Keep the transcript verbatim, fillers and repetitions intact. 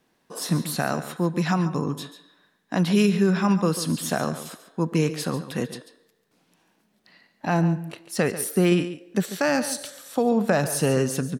himself will be humbled, and he who humbles himself will be exalted. Um, so it's the, the first four verses of the